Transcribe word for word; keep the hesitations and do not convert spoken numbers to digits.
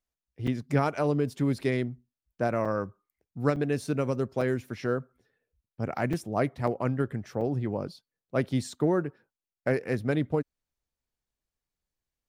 He's got elements to his game that are reminiscent of other players for sure. But I just liked how under control he was. Like he scored as many points